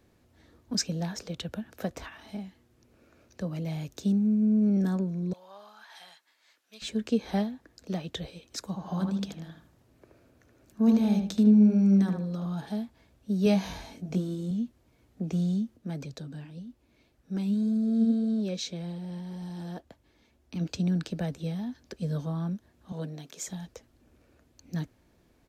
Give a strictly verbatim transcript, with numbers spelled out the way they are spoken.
उसके last letter पर फतहा है, तो वलाकिन अल्लाह, मेक श्योर कि है लाइट रहे, इसको हो नहीं कहना। वलाकिन अल्लाह यहदी, दी मद तबाई, मन यशा, एम्प्टी नून के बाद या तो इदगाम गुन्ना के साथ।